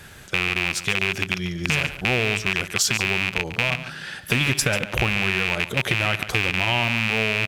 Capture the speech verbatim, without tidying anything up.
that everybody wants to get with. They do these like roles where you're like a single woman, blah blah blah. Then you get to that point where you're like, okay, now I can play the mom role,